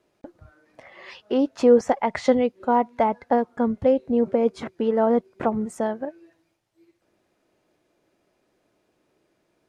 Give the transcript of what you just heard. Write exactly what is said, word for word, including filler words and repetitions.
Each user action required that a complete new page be loaded from the server.